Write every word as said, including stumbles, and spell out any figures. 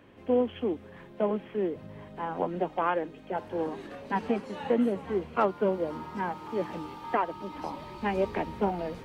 多数都是呃我们的华人比较多。那这次真的是澳洲人，那是很大的不同，那也感动了